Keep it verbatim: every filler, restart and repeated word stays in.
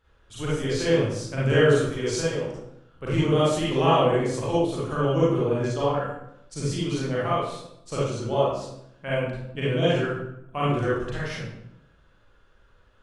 with the assailants, and theirs with the assailed. But he would not speak aloud against the hopes of Colonel Woodville and his daughter, since he was in their house, such as it was, and, in a measure, under their protection.